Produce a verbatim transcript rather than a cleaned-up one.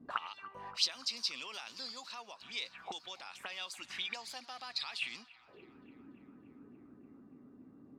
卡。详情请浏览乐悠卡网页或拨打三一四七一三八八查询。